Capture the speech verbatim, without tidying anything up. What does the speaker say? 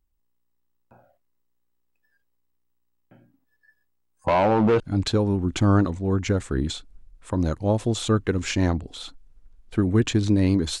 Follow this until the return of Lord Jeffreys from that awful circuit of shambles, through which his name is